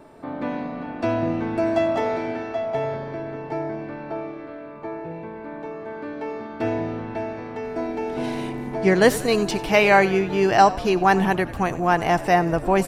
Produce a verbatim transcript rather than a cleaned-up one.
You're listening to K R U U L P one hundred point one F M, the voice